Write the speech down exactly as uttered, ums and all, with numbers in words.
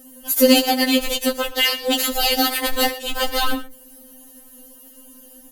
சிறைதண்டனை விதிக்கப்பட்ட மிக வயதான நபர் இவர்தான்.